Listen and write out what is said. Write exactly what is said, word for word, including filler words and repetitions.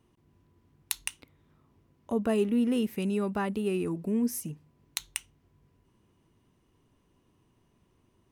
Ọba ìlú Ilé-Ifẹ̀ ni Ọba Adéyẹyè Ògúnwùsì.